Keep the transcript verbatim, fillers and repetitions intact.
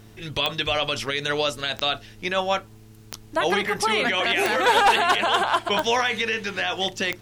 bummed about how much rain there was, and I thought, you know what? Not a week or two ago, yeah. Before I get into that, we'll take